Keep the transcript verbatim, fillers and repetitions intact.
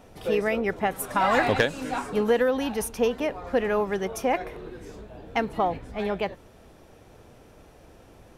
Keyring your pet's collar. Okay. You literally just take it, put it over the tick, and pull, and you'll get